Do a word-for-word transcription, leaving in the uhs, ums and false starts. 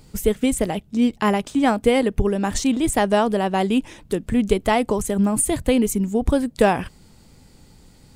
au service à la, cli- à la clientèle pour le marché Les Saveurs de la Vallée. De plus de détails concernant certains de ces nouveaux producteurs.